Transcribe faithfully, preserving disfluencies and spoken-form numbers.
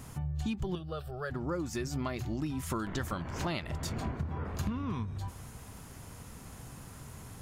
People who love red roses might leave for a different planet. Hmm.